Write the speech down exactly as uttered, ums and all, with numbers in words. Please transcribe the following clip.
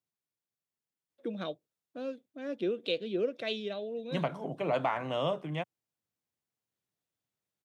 Trung học, nó, nó kiểu kẹt ở giữa, nó cay gì đâu luôn á. Nhưng mà có một cái loại bạn nữa tôi nhớ